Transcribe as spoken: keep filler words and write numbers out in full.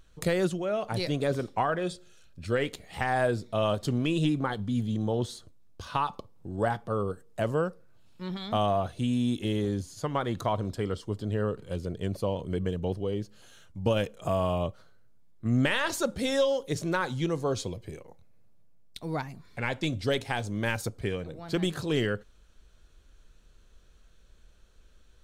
okay as well. I yeah. think as an artist, Drake has, uh, to me, he might be the most pop rapper ever. Mm-hmm. Uh, he is, somebody called him Taylor Swift in here as an insult, and they've been it both ways. But uh, mass appeal is not universal appeal. Right. And I think Drake has mass appeal in it. one hundred To be clear,